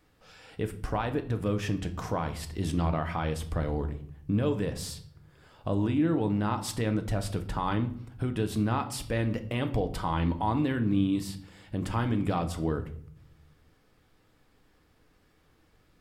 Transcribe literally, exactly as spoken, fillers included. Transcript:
If private devotion to Christ is not our highest priority, know this: a leader will not stand the test of time who does not spend ample time on their knees and time in God's Word.